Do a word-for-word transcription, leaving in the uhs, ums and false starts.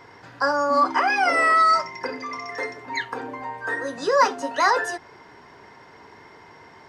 Oh, Earl! Would you like to go to...